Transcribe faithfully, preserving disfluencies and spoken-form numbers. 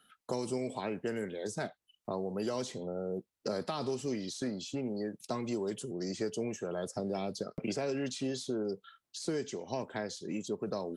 高中华语辩论联赛啊，我们邀请了呃大多数以是以悉尼当地为主的一些中学来参加。这样比赛的日期是四月九号开始，一直会到